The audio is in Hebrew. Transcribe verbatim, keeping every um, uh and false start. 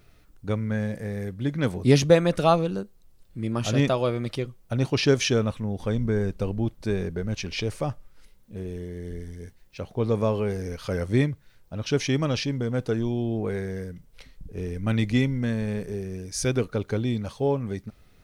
גם בלי גנבות. יש באמת רב ממה שאתה רואה ומכיר? אני חושב שאנחנו חיים בתרבות באמת של שפע, שאנחנו כל דבר חייבים. אני חושב שאם אנשים באמת היו מנהיגים סדר כלכלי נכון,